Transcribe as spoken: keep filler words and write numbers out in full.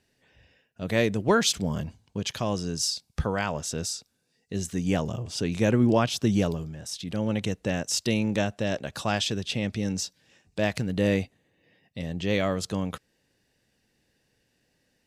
Okay, the worst one, which causes paralysis, is the yellow. So you got to watch the yellow mist. You don't want to get that. Sting got that in a Clash of the Champions back in the day, and J R was going